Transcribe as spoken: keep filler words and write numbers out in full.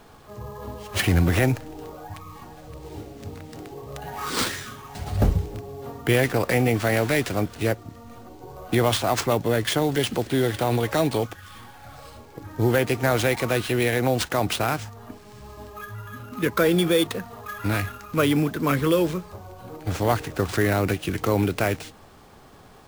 Misschien een begin. Pierre, ik wil één ding van jou weten, want je, je was de afgelopen week zo wispelturig de andere kant op. Hoe weet ik nou zeker dat je weer in ons kamp staat? Dat kan je niet weten. Nee. Maar je moet het maar geloven. Dan verwacht ik toch van jou dat je de komende tijd